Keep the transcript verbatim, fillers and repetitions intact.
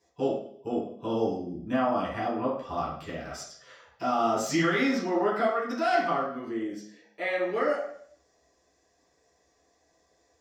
Ho, ho, ho. Now I have a podcast uh, series where we're covering the Die Hard movies. And we're...